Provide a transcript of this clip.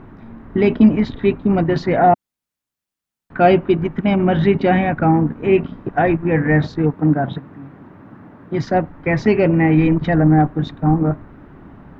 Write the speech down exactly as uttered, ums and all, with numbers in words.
लेकिन इस ट्रिक की मदद से आप स्काइप के जितने मर्जी चाहें अकाउंट एक ही आईपी एड्रेस से ओपन कर सकते हैं। ये सब कैसे करना है ये इंशाल्लाह मैं आपको सिखाऊंगा।